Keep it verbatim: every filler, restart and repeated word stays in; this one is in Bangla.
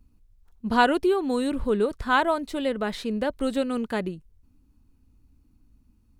ভারতীয় ময়ূর হল থার অঞ্চলের বাসিন্দা প্রজননকারী।